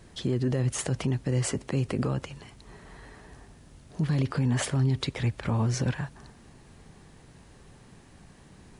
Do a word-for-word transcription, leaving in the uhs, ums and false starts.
hiljadu devetsto pedeset pete. godine u velikoj naslonjači kraj prozora.